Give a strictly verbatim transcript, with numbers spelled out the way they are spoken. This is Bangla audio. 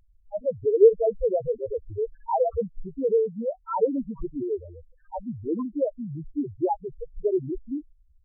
আপনি জলের পাইপটা দেখা যাচ্ছিল আর এখন ফুটে হয়ে গিয়ে আরো বেশি ক্ষতি হয়ে গেল। আপনি বলুন তো আপনি নিশ্চিত যে আপনি সত্যিকারের মুসলিম?